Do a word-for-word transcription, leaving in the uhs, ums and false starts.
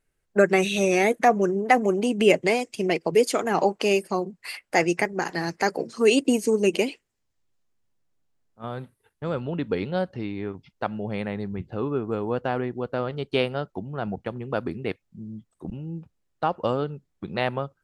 Đợt này hè ấy, tao muốn đang muốn đi biển ấy thì mày có biết chỗ nào ok không? Tại vì căn bản là tao cũng hơi ít đi du lịch ấy. Ờ, Nếu mà muốn đi biển á, thì tầm mùa hè này thì mình thử về, về qua tao đi qua tao ở Nha Trang á, cũng là một trong những bãi biển đẹp, ừ, cũng top ở Việt Nam á.